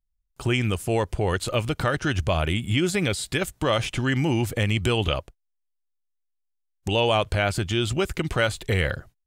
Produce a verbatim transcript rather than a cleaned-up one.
Clean the four ports of the cartridge body using a stiff brush to remove any buildup. Blow out passages with compressed air.